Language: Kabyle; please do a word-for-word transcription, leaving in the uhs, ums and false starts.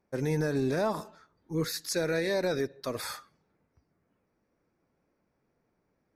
Rnin allaɣ ur t-ttarra ara di ṭṭerf.